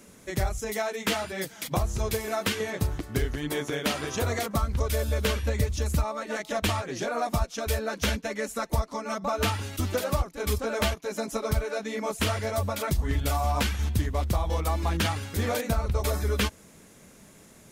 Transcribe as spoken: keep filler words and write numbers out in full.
Casse caricate, basso terapie de fine serate. C'era che al banco delle torte che ci stava gli acchiappare. C'era la faccia della gente che sta qua con a ballare. Tutte le volte, tutte le volte senza dovere da dimostrare. Che roba tranquilla, tipo a tavola a mangiare. Arriva in ritardo quasi lo